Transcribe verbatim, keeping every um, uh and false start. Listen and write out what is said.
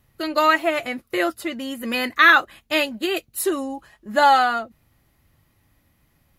You can go ahead and filter these men out and get to the